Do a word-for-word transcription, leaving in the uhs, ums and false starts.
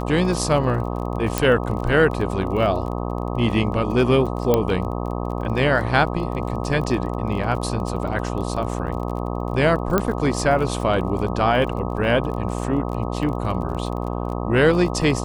During the summer, they fare comparatively well, needing but little clothing, and they are happy and contented in the absence of actual suffering. They are perfectly satisfied with a diet of bread and fruit and cucumbers, rarely taste